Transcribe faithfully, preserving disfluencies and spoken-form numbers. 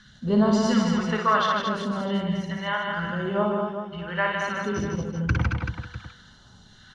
Dena hasi zen mugitzeko askatasunaren izenean garraioa liberalizatu zuten.